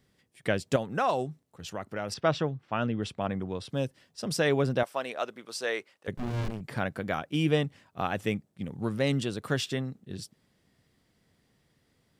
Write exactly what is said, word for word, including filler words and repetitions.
If you guys don't know, Chris Rock put out a special, finally responding to Will Smith. Some say it wasn't that funny. Other people say that he kind of got even. Uh, I think, you know, revenge as a Christian is